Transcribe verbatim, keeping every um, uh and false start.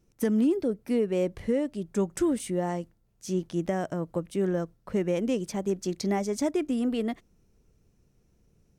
점린도 교배 벽이 족주슈아 지기다 어 겁줄로 괴변데 차딥직 지나셔 차딥디 임비는